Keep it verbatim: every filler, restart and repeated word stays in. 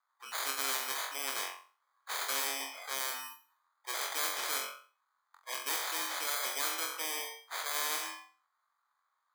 considering this morning. So, um, discussion. And this is uh, a wonderful